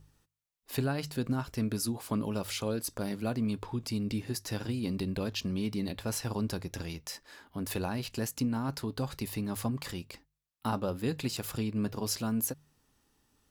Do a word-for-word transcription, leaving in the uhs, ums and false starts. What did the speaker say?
Vielleicht wird nach dem Besuch von Olaf Scholz bei Wladimir Putin die Hysterie in den deutschen Medien etwas heruntergedreht und vielleicht lässt die NATO doch die Finger vom Krieg. Aber wirklicher Frieden mit Russland